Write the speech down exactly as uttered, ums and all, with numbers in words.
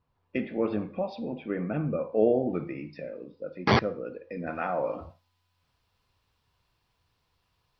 It was impossible to remember all the details that he covered in an hour.